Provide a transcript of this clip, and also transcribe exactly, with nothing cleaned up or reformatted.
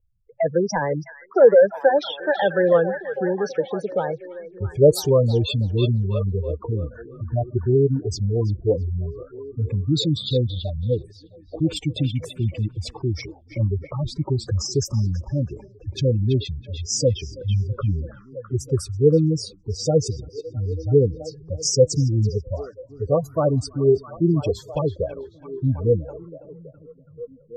Every time. Kroger, fresh for everyone. Fewer restrictions apply. The threats to our nation waiting around are clear. Adaptability is more important than ever. When conditions change as I notice, quick strategic thinking is crucial. And with obstacles consistently impending, determination is essential to overcome them. It's this willingness, decisiveness, and resilience that sets Marines apart. With our fighting spirit, we don't just fight battles, we win them.